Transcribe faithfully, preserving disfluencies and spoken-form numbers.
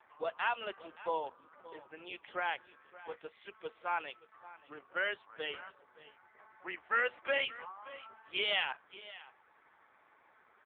What I'm looking for is the new track with the supersonic reverse bass. Reverse bass? Yeah.